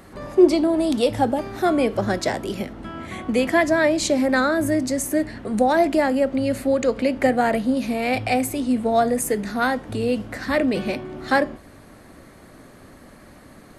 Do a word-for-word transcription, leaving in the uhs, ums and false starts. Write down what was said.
जिन्होंने ये खबर हमें पहुंचा दी है। देखा जाए, शहनाज जिस वॉल के आगे अपनी ये फोटो क्लिक करवा रही हैं, ऐसी ही वॉल सिद्धार्थ के घर में है। हर